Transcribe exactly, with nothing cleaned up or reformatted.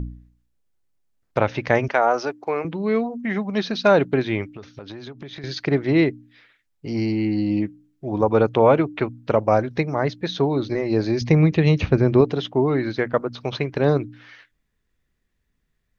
para ficar em casa quando eu julgo necessário, por exemplo. Às vezes eu preciso escrever e o laboratório que eu trabalho tem mais pessoas, né? E às vezes tem muita gente fazendo outras coisas e acaba desconcentrando.